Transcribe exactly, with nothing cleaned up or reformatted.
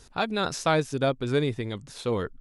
I've not sized it up as anything of the sort.